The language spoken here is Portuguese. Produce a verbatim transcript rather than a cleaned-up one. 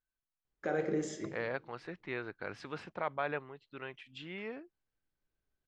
o cara crescer. É, com certeza, cara. Se você trabalha muito durante o dia,